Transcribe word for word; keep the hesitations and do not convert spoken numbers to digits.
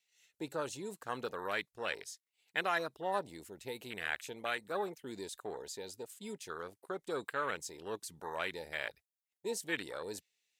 because you've come to the right place, and I applaud you for taking action by going through this course as the future of cryptocurrency looks bright ahead. This video is